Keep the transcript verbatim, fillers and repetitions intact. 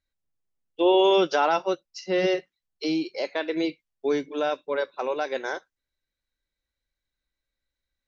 তো যারা হচ্ছে এই একাডেমিক বইগুলা পড়ে ভালো লাগে না,